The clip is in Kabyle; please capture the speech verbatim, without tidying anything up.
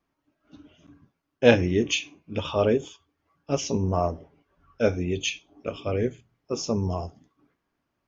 Ad yečč lexṛif asemmaḍ. Ad yečč lexṛif asemmaḍ.